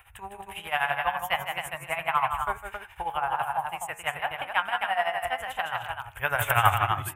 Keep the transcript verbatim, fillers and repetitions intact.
tout, puis euh, bon service, une gang en feu pour euh, affronter cette période qui est quand même euh, très achalandante. Très achalandante.